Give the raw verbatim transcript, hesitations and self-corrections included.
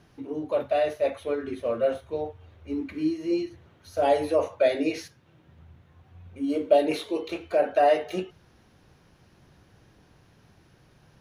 improve करता है sexual disorders को, इंक्रीज साइज ऑफ पेनिस, ये पेनिस को थिक करता है, थिक